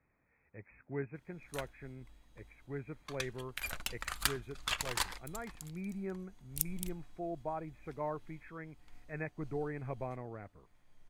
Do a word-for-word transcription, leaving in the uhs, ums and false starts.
Exquisite construction, exquisite flavor, exquisite pleasure. A nice medium, medium full-bodied cigar featuring an Ecuadorian Habano wrapper.